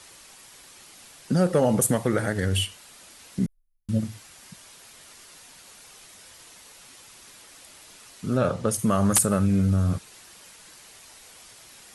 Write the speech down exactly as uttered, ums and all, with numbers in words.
لا طبعا بسمع كل حاجة يا باشا. لا بسمع مثلا